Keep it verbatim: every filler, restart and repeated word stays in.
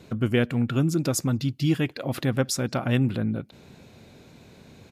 Bewertungen drin sind, dass man die direkt auf der Webseite einblendet.